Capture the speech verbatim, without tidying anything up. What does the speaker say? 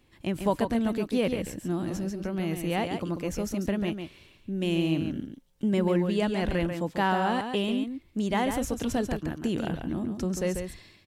enfócate en lo que quieres, ¿no? Eso siempre me decía y como que eso siempre me... me me volvía, me reenfocaba en mirar esas otras alternativas, ¿no? Entonces,